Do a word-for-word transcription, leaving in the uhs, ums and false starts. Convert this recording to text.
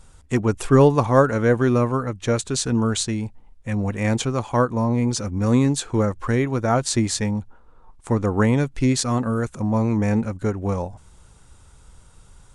It would thrill the heart of every lover of justice and mercy, and would answer the heart longings of millions who have prayed without ceasing for the reign of peace on earth among men of good will.